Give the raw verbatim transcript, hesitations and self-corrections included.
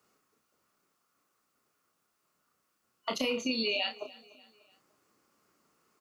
अच्छा इसीलिए